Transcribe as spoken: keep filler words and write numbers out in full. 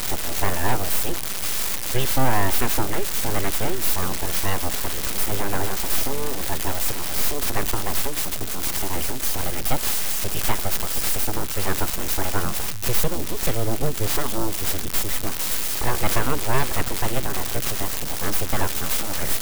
Ça peut faire l'heure aussi. Puis il faut euh, s'informer sur le métier, ça on peut le faire auprès du conseiller en orientation, on peut le faire aussi dans le centre d'information, surtout quand on s'ajoute sur le métier, et puis faire votre profil, c'est souvent le plus important, il faut aller voir l'emploi. Et selon vous, quel est le rôle des parents vis-à-vis de ce choix? Alors les parents doivent accompagner dans la découverte, c'est à leur chanson aussi.